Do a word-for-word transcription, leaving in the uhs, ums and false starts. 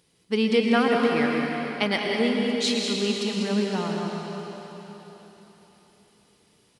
But he did not appear, and at length she believed him really gone.